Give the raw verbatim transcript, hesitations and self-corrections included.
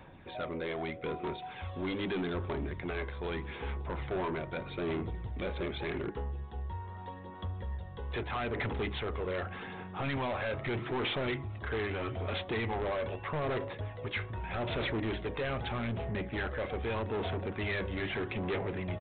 seven-day-a-week business. We need an airplane that can actually perform at that same that same standard. To tie the complete circle there, Honeywell had good foresight, created a, a stable, reliable product, which helps us reduce the downtime, make the aircraft available so that the end user can get where they need.